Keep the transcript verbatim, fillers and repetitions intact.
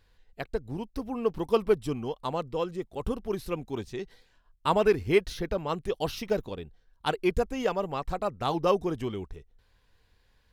একটা গুরুত্বপূর্ণ প্রকল্পের জন্য আমার দল যে কঠোর পরিশ্রম করেছে, আমাদের হেড সেটা মানতে অস্বীকার করেন আর এটাতেই আমার মাথাটা দাউ দাউ করে জ্বলে ওঠে।